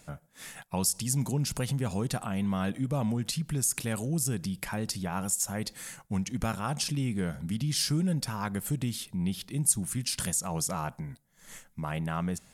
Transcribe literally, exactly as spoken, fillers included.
Aus diesem Grund sprechen wir heute einmal über Multiple Sklerose, die kalte Jahreszeit und über Ratschläge, wie die schönen Tage für dich nicht in zu viel Stress ausarten. Mein Name ist